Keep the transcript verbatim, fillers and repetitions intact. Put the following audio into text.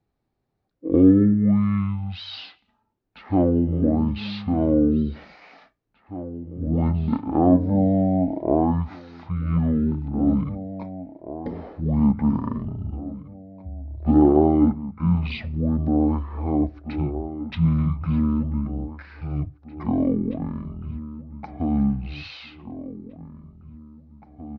always tell myself whenever I feel like quitting, that is when I have to dig in and keep going, 'cause